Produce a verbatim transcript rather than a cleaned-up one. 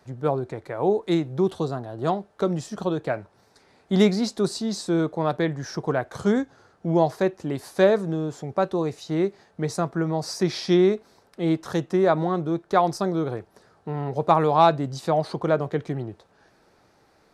du beurre de cacao et d'autres ingrédients comme du sucre de canne. Il existe aussi ce qu'on appelle du chocolat cru, où en fait les fèves ne sont pas torréfiées, mais simplement séchées et traitées à moins de quarante-cinq degrés. On reparlera des différents chocolats dans quelques minutes.